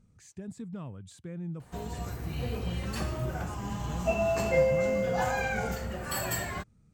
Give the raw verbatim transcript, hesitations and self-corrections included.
Extensive knowledge spanning the full spectrum.